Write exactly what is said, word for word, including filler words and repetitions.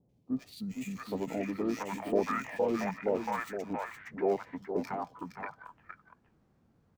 This species have an observation body highly light, which dark and over.